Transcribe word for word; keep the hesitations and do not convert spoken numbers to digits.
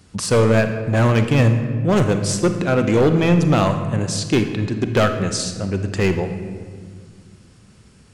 so that, now and again, one of them slipped out of the old man's mouth and escaped into the darkness under the table.